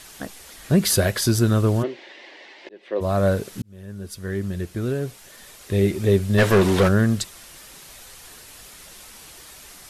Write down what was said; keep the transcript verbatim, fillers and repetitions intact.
I think sex is another one. For a lot of men, that's very manipulative. They they've never learned